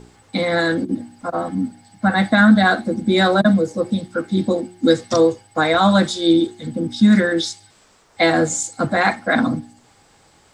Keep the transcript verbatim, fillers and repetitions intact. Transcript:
And um, when I found out that the B L M was looking for people with both biology and computers as a background,